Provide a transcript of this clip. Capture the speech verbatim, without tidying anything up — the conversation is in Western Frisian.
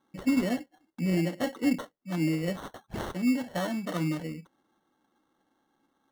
Hier wiene it út wanneer de fersteande harren brommerje.